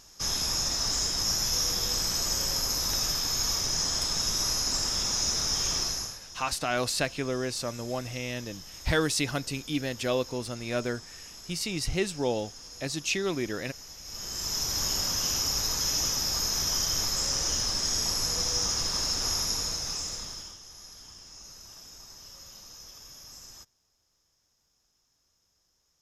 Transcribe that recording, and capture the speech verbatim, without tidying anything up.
Hostile secularists on the one hand and heresy-hunting evangelicals on the other. He sees his role as a cheerleader and